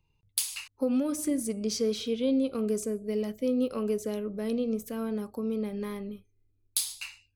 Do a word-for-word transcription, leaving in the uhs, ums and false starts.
Humusi zidisha ishirini ongeza thelathini ongeza arobaini ni sawa na kumi na nane.